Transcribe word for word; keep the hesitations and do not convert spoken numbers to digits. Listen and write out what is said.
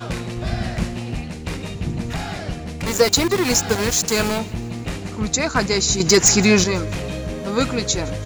Ты зачем перелистываешь тему? Включай ходящий детский режим. Выключи.